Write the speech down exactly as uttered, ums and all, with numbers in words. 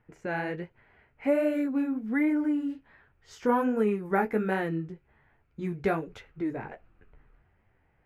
said, hey, we really strongly recommend you don't do that.